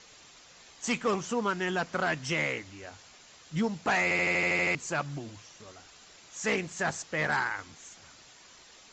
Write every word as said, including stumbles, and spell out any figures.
si consuma nella tragedia di un paese senza bussola, senza speranza.